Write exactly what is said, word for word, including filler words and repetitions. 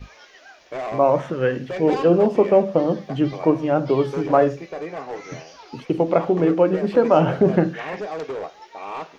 Nossa, velho. Tipo, eu não sou tão fã de cozinhar doces, mas se for pra comer, pode me chamar.